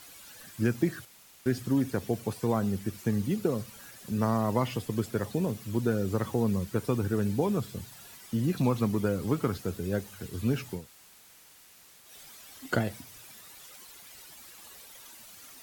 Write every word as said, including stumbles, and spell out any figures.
Для тих, хто реєструється по посиланню під цим відео, на ваш особистий рахунок буде зараховано п'ятсот гривень бонусу, і їх можна буде використати як знижку. Кайф.